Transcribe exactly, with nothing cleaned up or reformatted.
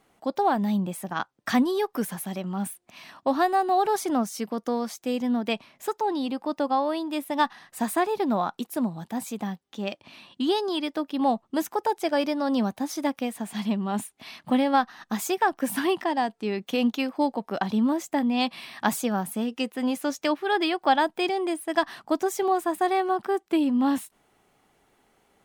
ことはないんですが、蚊によく刺されます。お花の卸の仕事をしているので外にいることが多いんですが、刺されるのはいつも私だけ。家にいる時も息子たちがいるのに私だけ刺されます。これは足が臭いからっていう研究報告ありましたね。足は清潔に、そしてお風呂でよく洗っているんですが、今年も刺されまくっています。